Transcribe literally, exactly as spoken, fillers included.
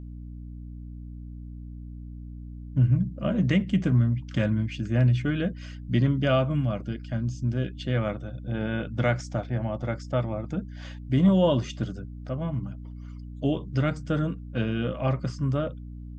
Hı hı. Hani denk getirmemiş, gelmemişiz. Yani şöyle, benim bir abim vardı. Kendisinde şey vardı. E, Dragstar, Yamaha Dragstar vardı. Beni o alıştırdı. Tamam mı? O Dragstar'ın e, arkasında